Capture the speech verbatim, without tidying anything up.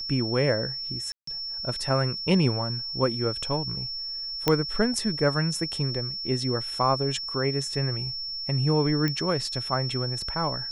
Beware, he said, of telling anyone what you have told me, for the prince who governs the kingdom is your father's greatest enemy, and he will be rejoiced to find you in his power.